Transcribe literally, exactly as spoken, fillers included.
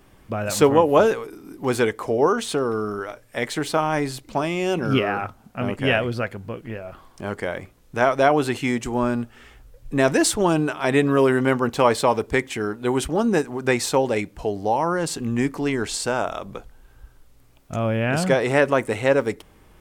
buy that. So one what was was it? A course or exercise plan? Or yeah, I mean, okay. yeah, it was like a book. Yeah. Okay, that that was a huge one. Now this one I didn't really remember until I saw the picture. There was one that they sold a Polaris nuclear sub. Oh yeah. It's got it had like the head of a